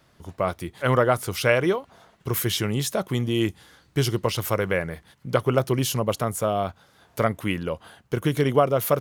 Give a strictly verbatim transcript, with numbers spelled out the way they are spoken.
occupati. È un ragazzo serio, professionista, quindi penso che possa fare bene. Da quel lato lì sono abbastanza tranquillo. Per quel che riguarda il far